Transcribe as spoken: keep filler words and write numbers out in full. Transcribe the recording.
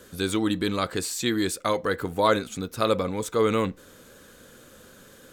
There's already been like a serious outbreak of violence from the Taliban. What's going on?